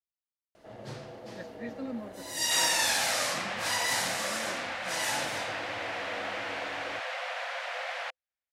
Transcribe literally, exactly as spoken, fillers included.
Després de la mort de